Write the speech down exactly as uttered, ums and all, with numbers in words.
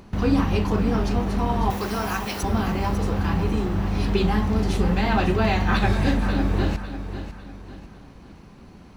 เขาอยากให้คนที่เราชอบชอบคนที่เรารักเนี่ยเขามาได้รับประสบการณ์ที่ดีปีหน้าเขาจะชวนแม่มาด้วยค่ะ